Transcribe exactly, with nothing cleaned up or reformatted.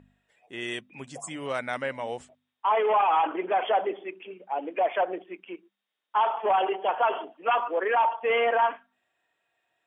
eh muchitsiwa na mai maofa aiwa handingashamisiki handingashamisiki actually takazviziva gore rapera